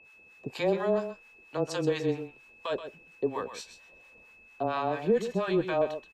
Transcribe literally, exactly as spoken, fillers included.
The camera, not so amazing, but it works. Uh, I'm here to tell you about